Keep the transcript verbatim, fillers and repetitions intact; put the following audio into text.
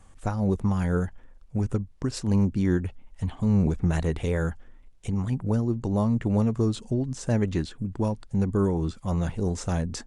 foul with mire, with a bristling beard, and hung with matted hair. It might well have belonged to one of those old savages who dwelt in the burrows on the hillsides.